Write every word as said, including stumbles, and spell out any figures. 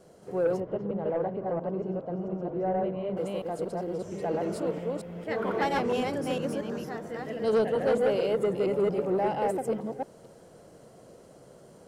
Puedo terminar la hora que trabajo en el hospital municipio de Avenida, en este caso es el Hospital Al Sur. ¿Qué acompañamientos ellos en mi casa? Nosotros desde, desde que llegó la al